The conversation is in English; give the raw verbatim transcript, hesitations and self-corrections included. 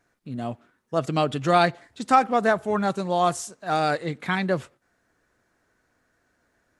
you know, left them out to dry. Just talked about that four nothing loss. Uh, it kind of